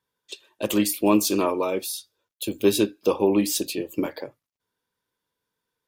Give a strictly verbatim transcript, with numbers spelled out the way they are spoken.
at least once in our lives, to visit the holy city of Mecca.